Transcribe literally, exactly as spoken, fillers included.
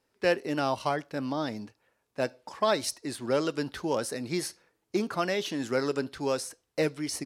that in our heart and mind, that Christ is relevant to us and his incarnation is relevant to us every single